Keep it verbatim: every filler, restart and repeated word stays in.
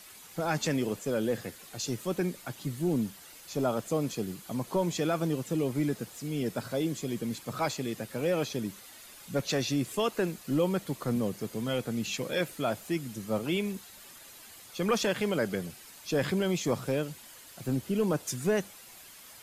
ועד שאני רוצה ללכת. השאיפות הן הכיוון של הרצון שלי, המקום שאליו אני רוצה להוביל את עצמי, את החיים שלי, את המשפחה שלי, את הקריירה שלי. וכשהשאיפות הן לא מתוקנות, זאת אומרת, אני שואף להשיג דברים שהם לא שייכים אליי באמת, שייכים למישהו אחר, אז אני כאילו מתווה